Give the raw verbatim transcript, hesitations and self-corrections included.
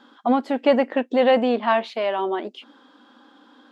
Ama Türkiye'de kırk lira değil her şeye rağmen. iki